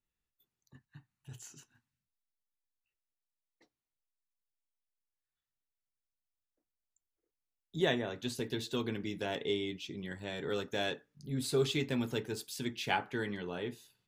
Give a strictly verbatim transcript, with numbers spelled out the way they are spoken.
That's yeah, yeah, like just like there's still going to be that age in your head, or like that you associate them with like the specific chapter in your life.